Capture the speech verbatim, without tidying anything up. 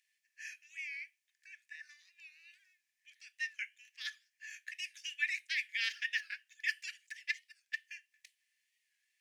ผู้หญิงตื่นเต้นแล้วมึงมึงตื่นเต้นเหมือนกูปะคือนี่กูไม่ได้แต่งงานนะกูยังตื่นเต้น